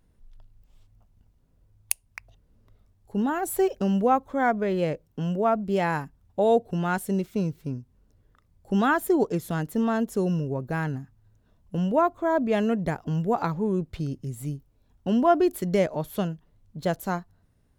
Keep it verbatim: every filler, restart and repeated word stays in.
Kumasi mboakorabea yɛ mboabea a ɔwɔ Kumasi ne mfimfin. Kumasi wɔ Asante mantaw mu wɔ Ghana. Mboakorabea no da mboa ahorow pii edzi. Mboa bi tse dɛ ɔson, gyata.